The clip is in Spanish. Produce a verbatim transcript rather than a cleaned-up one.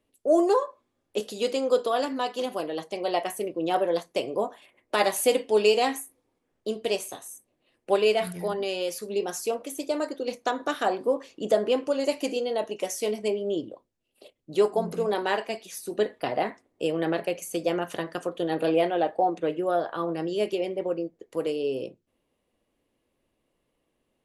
Uno es que yo tengo todas las máquinas, bueno, las tengo en la casa de mi cuñado, pero las tengo, para hacer poleras impresas. Poleras Ya. con eh, sublimación, que se llama, que tú le estampas algo, y también poleras que tienen aplicaciones de vinilo. Yo compro Ya. una marca que es súper cara, eh, una marca que se llama Franca Fortuna. En realidad no la compro, yo a, a una amiga que vende por, in- por, eh,